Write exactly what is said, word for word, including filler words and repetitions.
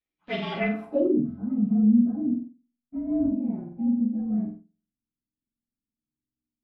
Steve. Hi, how are you both? Hello, thank you so much.